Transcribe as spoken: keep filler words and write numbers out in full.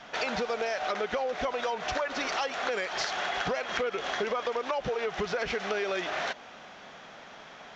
Into the net, and the goal coming on twenty-eight minutes. Brentford, who've had the monopoly of possession nearly.